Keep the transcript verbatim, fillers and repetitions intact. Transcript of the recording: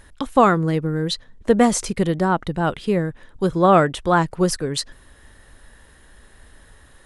Farm laborers, the best he could adopt about here, with large black whiskers.